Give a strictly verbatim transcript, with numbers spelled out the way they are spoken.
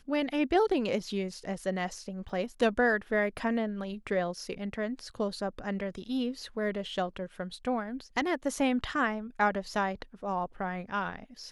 When a building is used as a nesting place, the bird very cunningly drills the entrance close up under the eaves where it is sheltered from storms, and at the same time out of sight of all prying eyes.